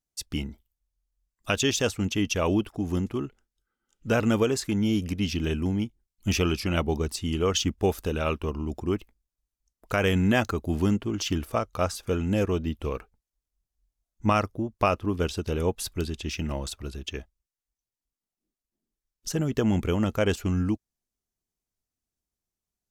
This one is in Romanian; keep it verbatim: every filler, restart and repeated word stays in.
spini. Aceștia sunt cei ce aud cuvântul, dar năvălesc în ei grijile lumii, înșelăciunea bogățiilor și poftele altor lucruri, care înneacă cuvântul și îl fac astfel neroditor. Marcu patru, versetele optsprezece și nouăsprezece. Să ne uităm împreună care sunt lucrurile